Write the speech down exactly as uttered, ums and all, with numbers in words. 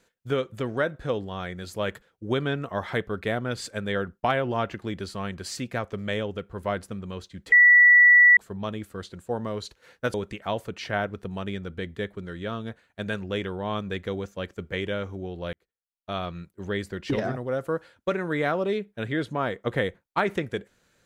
the the red pill line is like, women are hypergamous and they are biologically designed to seek out the male that provides them the most utility for money first and foremost. That's with the alpha Chad with the money and the big dick when they're young, and then later on they go with like the beta who will like um raise their children yeah. or whatever. But in reality, and here's my okay, I think that